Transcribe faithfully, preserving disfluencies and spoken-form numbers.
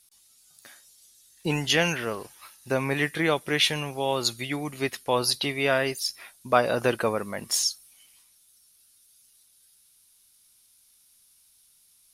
In general, the military operation was viewed with positive eyes by other governments.